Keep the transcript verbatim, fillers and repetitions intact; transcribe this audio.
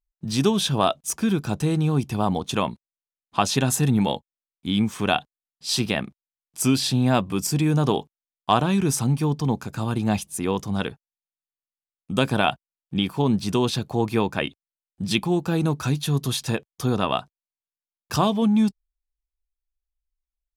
自動車は作る過程においてはもちろん、走らせるにもインフラ、資源、通信や物流などあらゆる産業との関わりが必要となる。だから日本自動車工業会自公会の会長として豊田はカーボンニュートラル